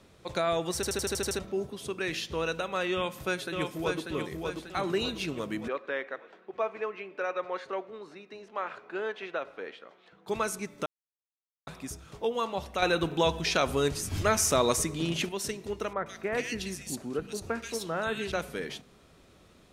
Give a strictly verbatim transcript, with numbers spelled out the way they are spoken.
Local, você sabe um pouco sobre a história da maior festa de rua do planeta. Além de uma biblioteca, o pavilhão de entrada mostra alguns itens marcantes da festa, como as guitarras ou uma mortalha do bloco Chavantes. Na sala seguinte, você encontra maquetes e esculturas com personagens da festa.